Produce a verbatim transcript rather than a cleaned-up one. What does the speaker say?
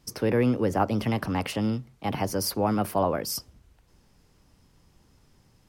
twittering without internet connection and has a swarm of followers.